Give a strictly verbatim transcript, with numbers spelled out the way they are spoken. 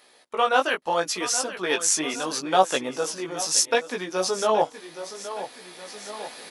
But on other points, he is simply at sea, knows nothing, and doesn't even suspect that he doesn't know.